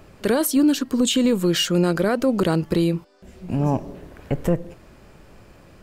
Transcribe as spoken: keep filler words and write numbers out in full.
Раз юноши получили высшую награду Гран-при. Ну, это